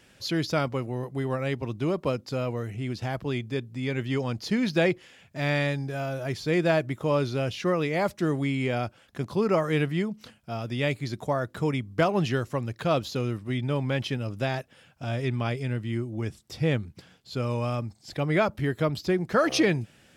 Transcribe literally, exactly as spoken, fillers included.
Serious time, but we're, we weren't able to do it, but uh, where he was happily did the interview on Tuesday. And uh, I say that because uh, shortly after we uh, conclude our interview, uh, the Yankees acquire Cody Bellinger from the Cubs. So there will be no mention of that uh, in my interview with Tim. So um, it's coming up. Here comes Tim Kurkjian.